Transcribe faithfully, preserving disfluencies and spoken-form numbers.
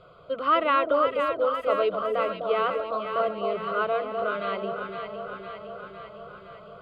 Alvarado यसको सबैभन्दा ज्ञात अङ्क निर्धारण प्रणाली